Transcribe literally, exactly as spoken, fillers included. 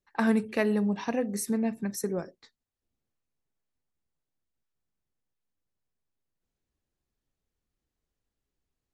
اهو نتكلم ونحرك جسمنا في نفس الوقت.